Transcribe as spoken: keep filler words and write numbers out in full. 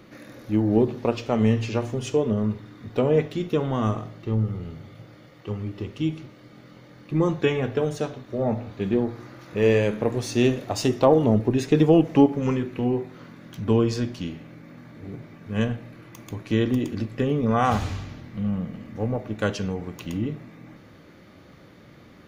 e o outro praticamente já funcionando. Então aqui tem, uma, tem, um, tem um item aqui que, que mantém até um certo ponto, entendeu? É, para você aceitar ou não. Por isso que ele voltou para o monitor dois aqui, né? Porque ele, ele tem lá um, vamos aplicar de novo aqui.